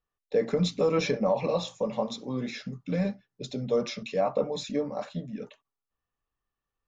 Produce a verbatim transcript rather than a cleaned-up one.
Der künstlerische Nachlass von Hans Ulrich Schmückle ist im Deutschen Theatermuseum archiviert.